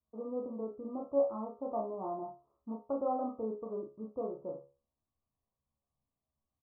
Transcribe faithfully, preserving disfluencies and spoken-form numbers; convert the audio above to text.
കഴിഞ്ഞതിന്റെ പിന്നത്തെ ആഴ്ച തന്നെയാണ് മുപ്പതോളം ടേപ്പുകൾ വിറ്റഴിച്ചത്.